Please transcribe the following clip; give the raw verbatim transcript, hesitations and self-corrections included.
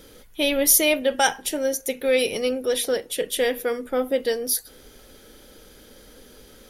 He received a bachelor's degree in English literature from Providence.